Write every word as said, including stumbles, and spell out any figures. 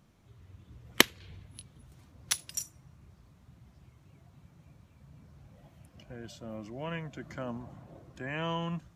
Okay, so I was wanting to come down